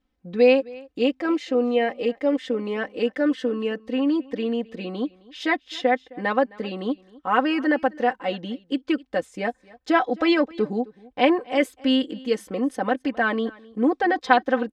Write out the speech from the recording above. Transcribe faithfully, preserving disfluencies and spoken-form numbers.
द्वे एकं शून्य एकं शून्य एकं शून्य त्रीणि त्रीणि त्रीणि षट् षट् नव त्रीणि आवेदनपत्र ऐडी इत्युक्तस्य च उपयोक्तुः एन्.एस्.पी. इत्यस्मिन् समर्पितानि नूतन छात्रवृत्ति